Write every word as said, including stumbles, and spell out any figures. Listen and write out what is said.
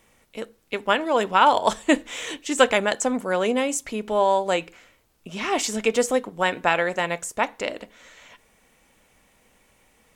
it, it went really well. She's like, I met some really nice people. Like, yeah, she's like, it just like went better than expected.